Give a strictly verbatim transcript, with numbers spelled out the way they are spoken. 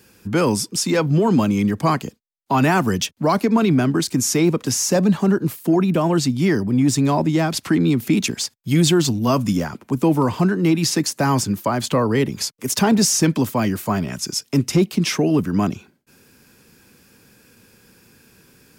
bills so you have more money in your pocket. On average, Rocket Money members can save up to seven hundred forty dollars a year when using all the app's premium features. Users love the app with over one hundred eighty-six thousand five-star ratings. It's time to simplify your finances and take control of your money.